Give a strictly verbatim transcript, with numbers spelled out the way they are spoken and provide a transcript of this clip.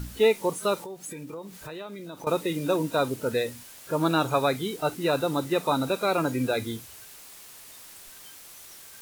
K Korsakoff syndrome ಥಯಾಮಿನ್ನ ಕೊರತೆಯಿಂದ ಉಂಟಾಗುತ್ತದೆ, ಗಮನಾರ್ಹವಾಗಿ ಅತಿಯಾದ ಮದ್ಯಪಾನದ ಕಾರಣದಿಂದಾಗಿ.